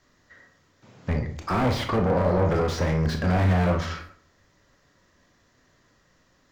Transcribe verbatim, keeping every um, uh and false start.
I scribble all over those things, and I have